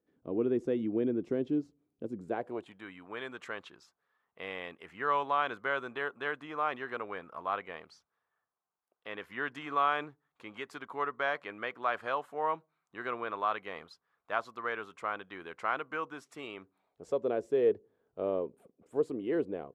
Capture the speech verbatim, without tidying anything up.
Uh, what do they say? You win in the trenches? That's exactly what you do. You win in the trenches. And if your O-line is better than their, their D-line, you're going to win a lot of games. And if your D-line can get to the quarterback and make life hell for them, you're going to win a lot of games. That's what the Raiders are trying to do. They're trying to build this team. That's something I said uh, for some years now.